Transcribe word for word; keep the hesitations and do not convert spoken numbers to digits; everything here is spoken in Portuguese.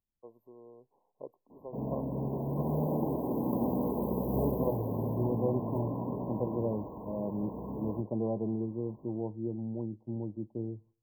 Mesmo quando eu era miúdo, eu ouvia muito música